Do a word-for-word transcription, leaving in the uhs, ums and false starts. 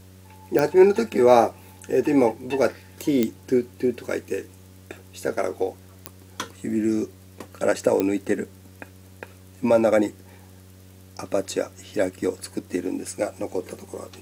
で初めの時は、えー、と今僕は T、トゥ、トゥと書いて下からこう唇から下を抜いてる。真ん中にアパチュア開きを作っているんですが、残ったところは